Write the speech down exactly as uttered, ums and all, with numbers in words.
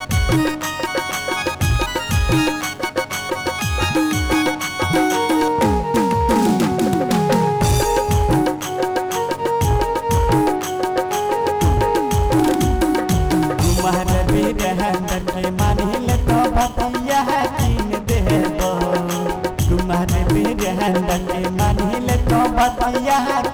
तुम्हारे भी रहन बने मानिल तो बतिया।